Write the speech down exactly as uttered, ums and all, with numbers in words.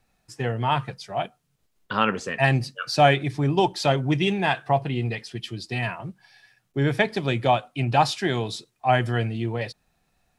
there are markets, right? one hundred percent. And so if we look, so within that property index, which was down, we've effectively got industrials over in the U S